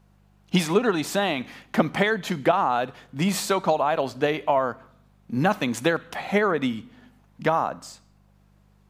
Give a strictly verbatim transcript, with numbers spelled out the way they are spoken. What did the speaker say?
He's literally saying, compared to God, these so-called idols, they are nothings. They're parody gods.